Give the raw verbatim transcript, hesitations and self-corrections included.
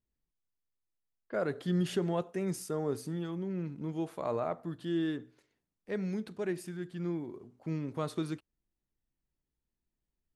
Cara, que me chamou a atenção, assim, eu não, não vou falar porque é muito parecido aqui no, com, com as coisas